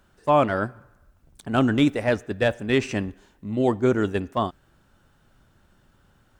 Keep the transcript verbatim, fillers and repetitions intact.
funner, and underneath it has the definition, more gooder than fun.